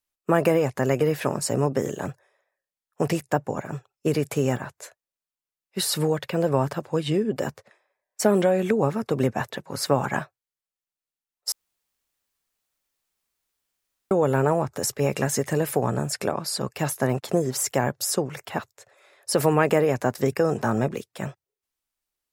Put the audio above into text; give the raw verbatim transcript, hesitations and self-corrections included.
Margareta lägger ifrån sig mobilen. Hon tittar på den, irriterat. Hur svårt kan det vara att ha på ljudet? Sandra har ju lovat att bli bättre på att svara. Strålarna återspeglas i telefonens glas och kastar en knivskarp solkatt, så får Margareta att vika undan med blicken.